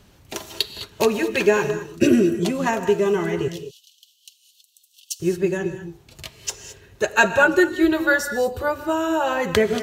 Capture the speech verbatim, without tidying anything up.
Oh, you've begun. You have begun already. You've begun. The abundant universe will provide. There goes